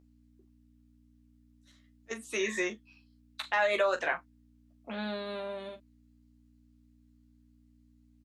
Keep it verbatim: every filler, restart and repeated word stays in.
Sí, sí. A ver, otra. Mm,